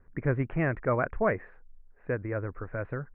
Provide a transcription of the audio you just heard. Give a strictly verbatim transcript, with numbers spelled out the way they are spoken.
"Because he can't go at twice," said the other professor.